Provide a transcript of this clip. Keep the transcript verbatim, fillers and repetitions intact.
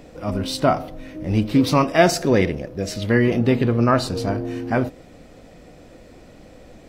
other stuff. And he keeps on escalating it. This is very indicative of a narcissist. I have